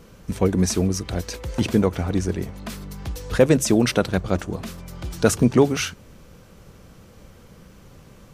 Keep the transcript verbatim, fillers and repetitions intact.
Folge Mission Gesundheit. Ich bin Doktor Hadi Saleh. Prävention statt Reparatur. Das klingt logisch.